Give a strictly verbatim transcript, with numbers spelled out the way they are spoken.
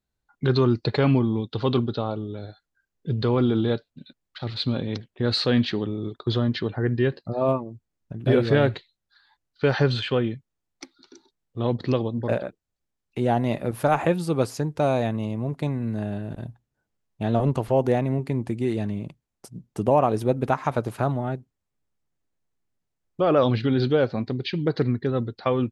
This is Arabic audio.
جدول التكامل والتفاضل بتاع ال- الدول اللي هي مش عارف اسمها ايه، اللي هي الساينش والكوزاينش والحاجات ديت. اه. بيبقى ايوه، فيها ايوه. فيها حفظ شوية، اللي هو بتلخبط برضه. آه، يعني فيها حفظ، بس انت يعني ممكن آه، يعني لو انت فاضي يعني ممكن تجي يعني ت- تدور على الاثبات بتاعها فتفهمه عادي. لا لا، هو مش بالإثبات، انت بتشوف باترن كده، بتحاول